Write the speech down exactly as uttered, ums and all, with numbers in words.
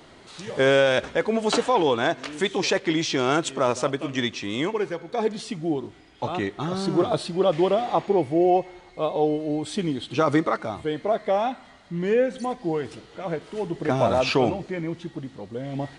É, é como você falou, né? Feito um checklist antes para saber tudo direitinho. Por exemplo, o carro é de seguro. Tá? Ok. Ah. A, segura, a seguradora aprovou uh, o, o sinistro. Já vem para cá. Vem para cá, mesma coisa. O carro é todo preparado para não ter nenhum tipo de problema.